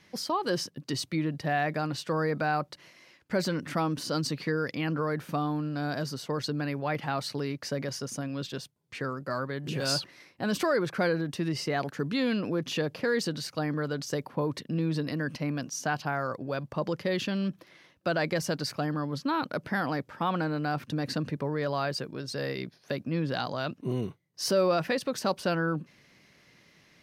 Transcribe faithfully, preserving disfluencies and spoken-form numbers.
I saw this disputed tag on a story about President Trump's unsecure Android phone uh, as the source of many White House leaks. I guess this thing was just pure garbage. Yes. Uh, and the story was credited to the Seattle Tribune, which uh, carries a disclaimer that it's a, quote, news and entertainment satire web publication. But I guess that disclaimer was not apparently prominent enough to make some people realize it was a fake news outlet. Mm. So uh, Facebook's Help Center